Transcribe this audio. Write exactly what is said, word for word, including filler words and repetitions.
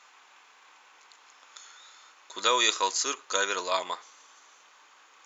куда уехал цирк кавер лама